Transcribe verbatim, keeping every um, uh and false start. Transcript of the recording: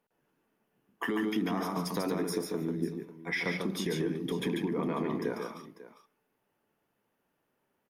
Claude Pinard s'installe avec sa famille à Château-Thierry, dont il est gouverneur militaire.